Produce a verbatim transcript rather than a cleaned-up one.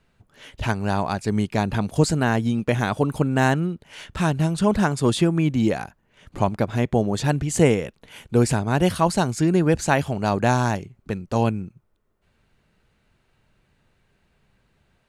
ทางเราอาจจะมีการทำโฆษณายิงไปหาคนคนนั้นผ่านทางช่องทางโซเชียลมีเดียพร้อมกับให้โปรโมชั่นพิเศษโดยสามารถให้เขาสั่งซื้อในเว็บไซต์ของเราได้เป็นต้น